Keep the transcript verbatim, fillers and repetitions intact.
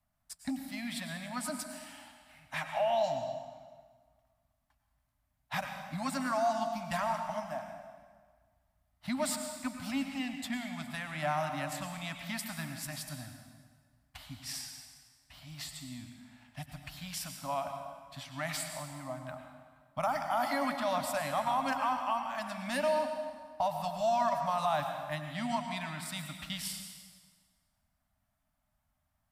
confusion, and he wasn't at all, had, he wasn't at all looking down on them. He was completely in tune with their reality, and so when he appears to them, he says to them, peace, peace to you. Let the peace of God just rest on you right now. But I, I hear what y'all are saying. I'm, I'm, in, I'm, I'm in the middle of the war of my life, and you want me to receive the peace